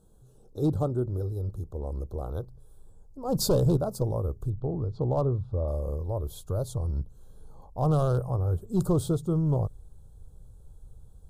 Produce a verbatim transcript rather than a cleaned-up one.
eight hundred million people on the planet. You might say, hey, that's a lot of people. That's a lot of uh, a lot of stress on on our on our ecosystem. On